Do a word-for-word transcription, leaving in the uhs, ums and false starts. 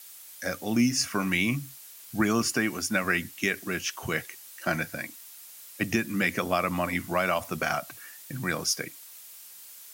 at least for me, real estate was never a get-rich-quick kind of thing. I didn't make a lot of money right off the bat in real estate.